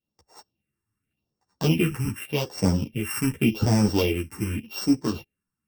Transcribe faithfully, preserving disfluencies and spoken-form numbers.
Under construction is simply translated to super